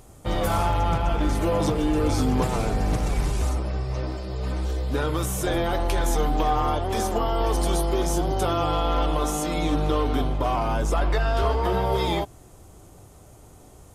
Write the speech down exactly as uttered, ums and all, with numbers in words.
These walls are yours and mine. Never say I can't survive. These walls to space and time. I'll see you, no goodbyes. I got open weave.